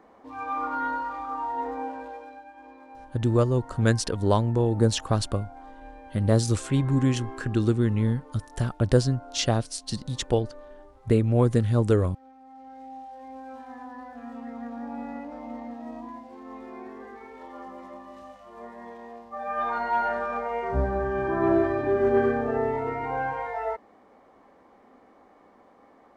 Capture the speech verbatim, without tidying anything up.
A duello commenced of longbow against crossbow, and as the freebooters could deliver near a, th a dozen shafts to each bolt, they more than held their own.